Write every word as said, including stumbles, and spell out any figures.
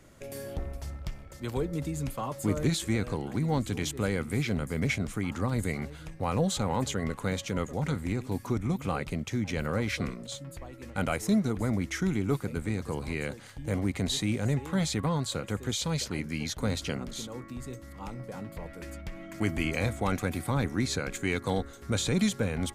With this vehicle, we want to display a vision of emission-free driving, while also answering the question of what a vehicle could look like in two generations. And I think that when we truly look at the vehicle here, then we can see an impressive answer to precisely these questions. With the F one twenty-five research vehicle, Mercedes-Benz